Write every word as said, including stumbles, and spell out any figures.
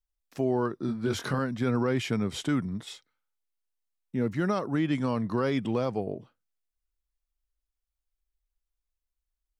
for this current generation of students, you know, if you're not reading on grade level,